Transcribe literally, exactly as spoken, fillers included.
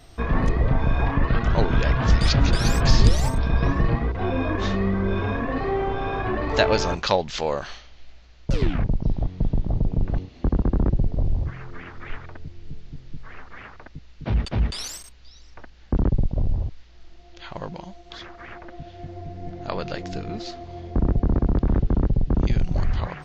Oh, yikes. That was uncalled for. Power bombs. I would like those. Even more power